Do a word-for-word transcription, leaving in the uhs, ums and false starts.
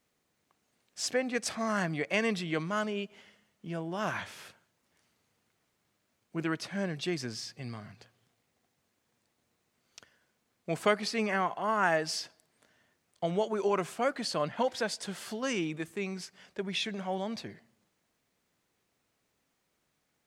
Spend your time, your energy, your money, your life with the return of Jesus in mind. Well, focusing our eyes on what we ought to focus on helps us to flee the things that we shouldn't hold on to.